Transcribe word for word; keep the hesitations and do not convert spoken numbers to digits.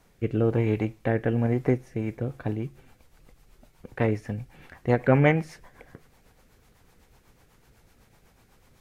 घेतलं होतं हेडिंग टायटलमध्ये तेच आहे, इथं खाली काहीच नाही. त्या कमेंट्स